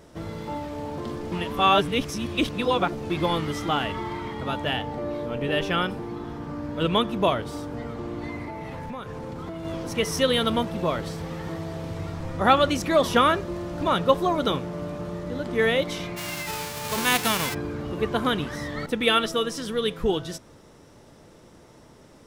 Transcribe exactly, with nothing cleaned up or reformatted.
When it falls, Nixie, you over. We go on the slide. How about that? You wanna do that, Sean? Or the monkey bars? Come on. Let's get silly on the monkey bars. Or how about these girls, Sean? Come on, go flirt with them. You look your age. Go mac on them. Go get the honeys. To be honest, though, this is really cool. Just